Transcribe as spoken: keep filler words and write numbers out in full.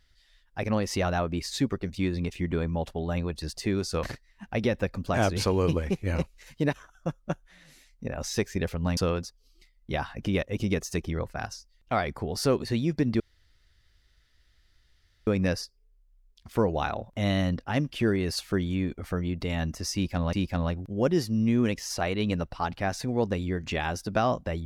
I can only see how that would be super confusing if you're doing multiple languages too. So I get the complexity. Absolutely. Yeah. you know, you know, sixty different languages. So it's, yeah, it could get, it could get sticky real fast. All right, cool. So, so you've been doing, doing this for a while, and I'm curious for you, for you, Dan, to see kind of like, see kind of like what is new and exciting in the podcasting world that you're jazzed about, that